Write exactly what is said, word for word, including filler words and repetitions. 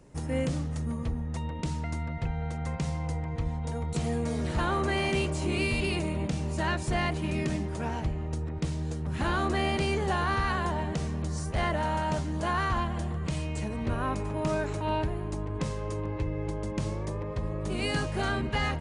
Faithful. No telling how many tears I've sat here and cried, or how many lies that I've lied, telling my poor heart he'll come back.